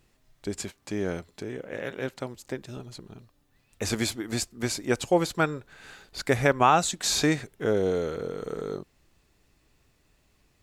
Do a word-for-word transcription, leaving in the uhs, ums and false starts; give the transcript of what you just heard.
Det, det, det, er, det er alt efter omstændighederne simpelthen. Altså hvis, hvis, hvis, jeg tror, hvis man skal have meget succes øh,